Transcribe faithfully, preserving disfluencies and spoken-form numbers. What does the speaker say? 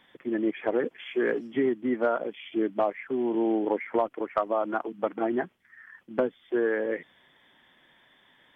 کینەی شەڕش جێ دیڤەش باشوور و ڕۆژهەڵات ڕۆژاوا ناود بەردانە بەس